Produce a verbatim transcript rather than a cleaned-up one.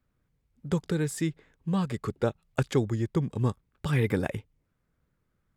Doctor ꯑꯁꯤ ꯃꯥꯒꯤ ꯈꯨꯠꯇ ꯑꯆꯧꯕ ꯌꯦꯇꯨꯝ ꯑꯃ ꯄꯥꯏꯔꯒ ꯂꯥꯛꯏ꯫